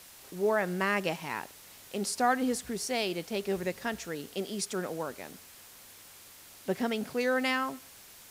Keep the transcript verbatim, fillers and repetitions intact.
wore a MAGA hat, and started his crusade to take over the country in eastern Oregon. Becoming clearer now,